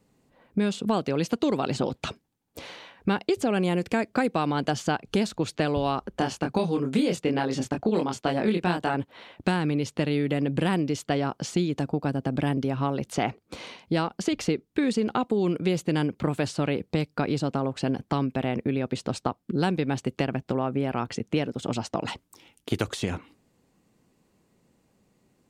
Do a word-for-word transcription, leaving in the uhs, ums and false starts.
myös valtiollista turvallisuutta. Mä itse olen jäänyt kaipaamaan tässä keskustelua tästä kohun viestinnällisestä kulmasta ja ylipäätään pääministeriyden brändistä ja siitä, kuka tätä brändiä hallitsee. Ja siksi pyysin apuun viestinnän professori Pekka Isotaluksen Tampereen yliopistosta. Lämpimästi tervetuloa vieraaksi tiedotusosastolle. Kiitoksia.